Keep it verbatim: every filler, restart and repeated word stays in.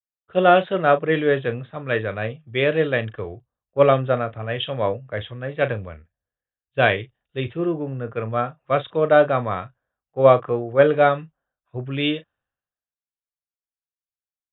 खोला-सोनाब रेलवेजों सामलायजानाय बे रेल लाइनखौ गलाम जाना थानाय समाव गायसननाय जादोंमोन, जाय लैथो रुगुं नोगोरमा वास्को दा गामा, गवाखौ बेलगाम, हुबली